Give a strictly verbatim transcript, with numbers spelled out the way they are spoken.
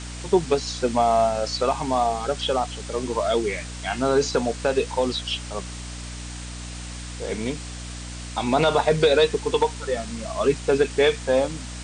كتب بس ما الصراحة ما اعرفش العب شطرنج قوي يعني يعني انا لسه مبتدئ خالص في الشطرنج. فاهمني؟ اما انا بحب قراية الكتب اكتر يعني قريت كذا كتاب فاهم.